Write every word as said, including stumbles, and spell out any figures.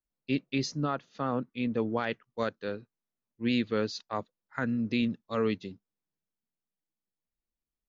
It is not found in the whitewater rivers of Andean origin.